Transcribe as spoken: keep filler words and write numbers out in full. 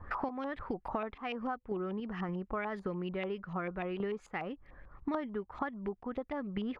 সময়ত সুখৰ ঠাই হোৱা পুৰণি ভাঙি পৰা জমিদাৰী ঘৰ বাৰীলৈ চাই মই দুখত বুকুত এটা বিষ